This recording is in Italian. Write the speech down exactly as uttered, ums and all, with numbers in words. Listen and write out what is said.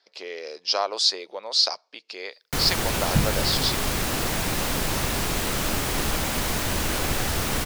che già lo seguono, sappi che il secondario adesso si